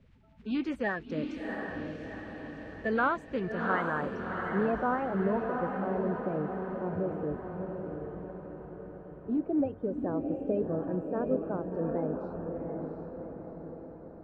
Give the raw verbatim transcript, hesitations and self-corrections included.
You deserved it. The last thing to highlight, nearby and north of this island face, are horses. You can make yourself a stable and saddle crafting bench.